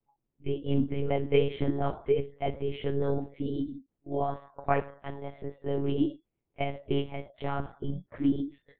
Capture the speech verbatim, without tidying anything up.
The implementation of this additional fee was quite unnecessary, as they had just increased